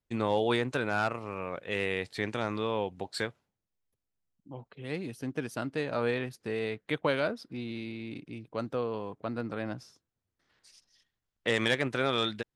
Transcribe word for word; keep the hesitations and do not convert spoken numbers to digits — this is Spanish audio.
Si no, voy a entrenar, eh, estoy entrenando boxeo. Ok, está interesante. A ver, este, ¿qué juegas y, y cuánto, cuánto entrenas? Eh, mira que entreno.